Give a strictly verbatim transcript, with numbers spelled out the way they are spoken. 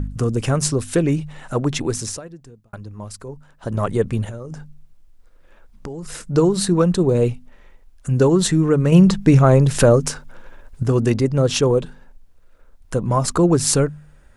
though the Council of Philly, at which it was decided to abandon Moscow, had not yet been held. Both those who went away and those who remained behind felt, though they did not show it, that Moscow was certain